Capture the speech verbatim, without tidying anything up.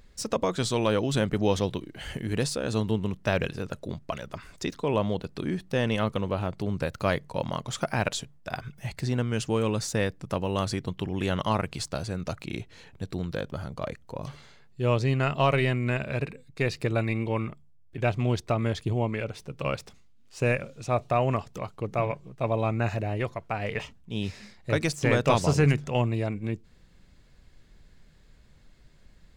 Tässä tapauksessa ollaan jo useampi vuosi oltu yhdessä ja se on tuntunut täydelliseltä kumppanilta. Sitten kun ollaan muutettu yhteen, niin alkanut vähän tunteet kaikkoamaan, koska ärsyttää. Ehkä siinä myös voi olla se, että tavallaan siitä on tullut liian arkista ja sen takia ne tunteet vähän kaikkoaa. Joo, siinä arjen keskellä niin kun pitäisi muistaa myöskin huomioida sitä toista. Se saattaa unohtua, kun tav- tavallaan nähdään joka päivä. Niin, kaikesta tulee tavalla. Tuossa se nyt on ja nyt